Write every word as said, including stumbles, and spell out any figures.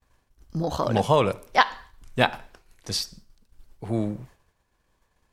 Mongolen. Mongolen? Ja. Ja, dus hoe